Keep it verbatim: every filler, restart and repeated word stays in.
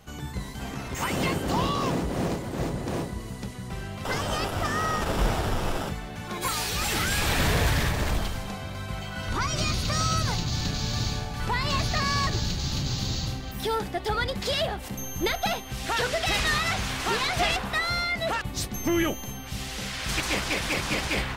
恐怖と共に消えよ。なけ極限の嵐ミラフェストーム疾風よ。